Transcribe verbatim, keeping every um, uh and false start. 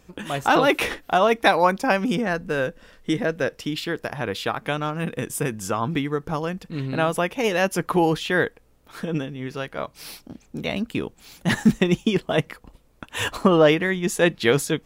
My I like I like that one time he had the he had that T-shirt that had a shotgun on it. It said zombie repellent, mm-hmm. and I was like, "Hey, that's a cool shirt." And then he was like, "Oh, thank you." And then he like later you said Joseph